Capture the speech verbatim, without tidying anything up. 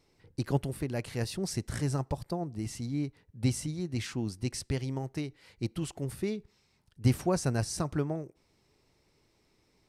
Et quand on fait de la création, c'est très important d'essayer, d'essayer des choses, d'expérimenter. Et tout ce qu'on fait, des fois, ça n'a simplement